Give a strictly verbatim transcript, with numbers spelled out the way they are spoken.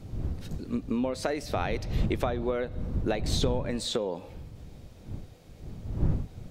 more satisfied if I were like so and so.